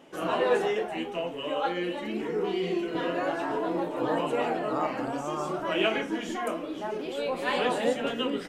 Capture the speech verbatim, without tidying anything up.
Il y avait plusieurs.